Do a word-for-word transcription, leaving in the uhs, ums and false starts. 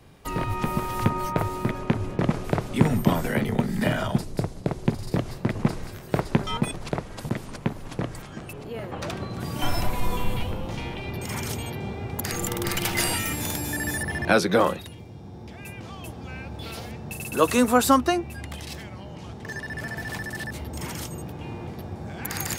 You won't bother anyone now. How's it going? Looking for something?